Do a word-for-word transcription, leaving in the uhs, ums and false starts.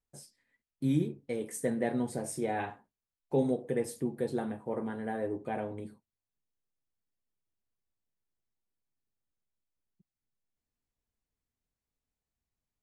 y extendernos hacia cómo crees tú que es la mejor manera de educar a un hijo.